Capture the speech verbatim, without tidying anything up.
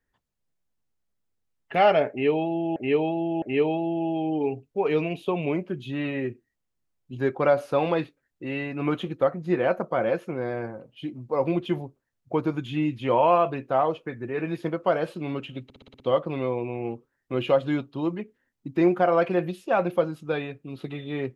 Cara, eu, eu, eu, pô, eu não sou muito de, de decoração, mas e no meu TikTok direto aparece, né? Ti- Por algum motivo, conteúdo de, de obra e tal, os pedreiros, ele sempre aparece no meu TikTok, no meu, no, no meu short do YouTube. E tem um cara lá que ele é viciado em fazer isso daí. Não sei o que,